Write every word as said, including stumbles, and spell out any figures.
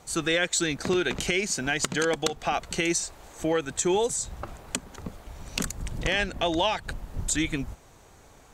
So they actually include a case, a nice durable pop case for the tools, and a lock so you can